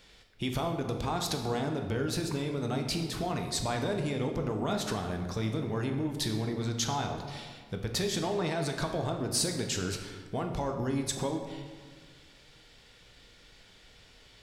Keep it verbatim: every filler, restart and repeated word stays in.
He founded the pasta brand that bears his name in the nineteen twenties. By then, he had opened a restaurant in Cleveland where he moved to when he was a child. The petition only has a couple hundred signatures. One part reads, quote,